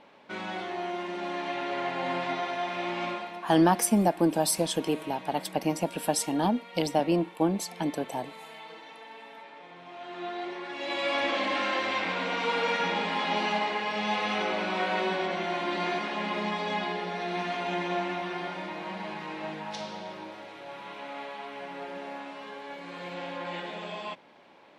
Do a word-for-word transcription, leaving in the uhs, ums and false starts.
El màxim de puntuació assolible per experiència professional és de vint punts en total.